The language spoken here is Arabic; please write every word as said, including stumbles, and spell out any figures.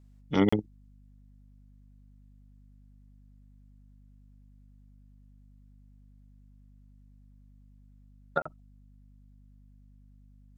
إمم. نعم.